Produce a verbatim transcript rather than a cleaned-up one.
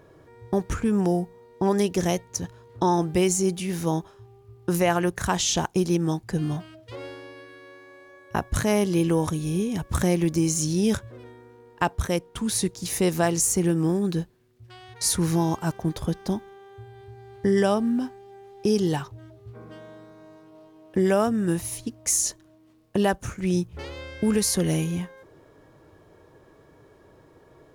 en plumeaux, en aigrettes, en baisers du vent, vers le crachat et les manquements. Après les lauriers, après le désir, après tout ce qui fait valser le monde, souvent à contretemps, l'homme est là. L'homme fixe la pluie ou le soleil.